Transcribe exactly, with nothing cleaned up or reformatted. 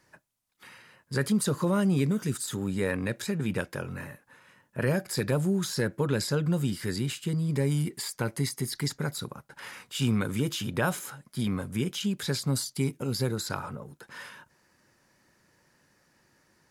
Zatímco chování jednotlivců je nepředvídatelné, reakce davů se podle Seldnových zjištění dají statisticky zpracovat. Čím větší dav, tím větší přesnosti lze dosáhnout.